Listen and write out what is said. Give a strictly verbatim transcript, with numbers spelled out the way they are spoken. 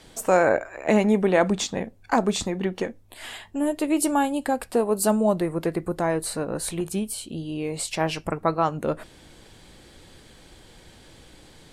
И они были обычные, обычные брюки. Ну, это, видимо, они как-то вот за модой вот этой пытаются следить, и сейчас же пропаганда